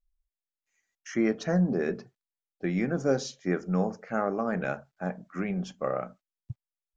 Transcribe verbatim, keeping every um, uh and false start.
She attended the University of North Carolina at Greensboro.